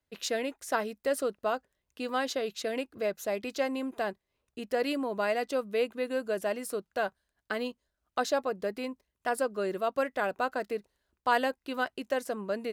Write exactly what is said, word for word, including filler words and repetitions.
शैक्षणीक साहित्य सोदपाक किंवा शैक्षणीक वेबसायटीच्या निमतान इतरी मोबायलाच्यो वेगवेगळ्यो गजाली सोदता आनी अशा पद्दतीन ताचो गैरवापर टाळपा खातीर पालक किंवा इतर संबंदीत